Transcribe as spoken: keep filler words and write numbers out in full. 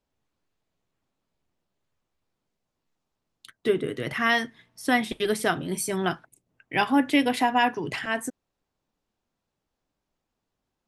对对对，他算是一个小明星了。然后这个沙发主他自